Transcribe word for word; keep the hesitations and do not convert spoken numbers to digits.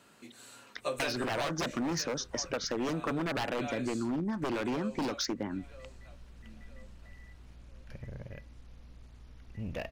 Els gravats japonesos es percebien com una barreja genuïna de l'Orient i l'Occident.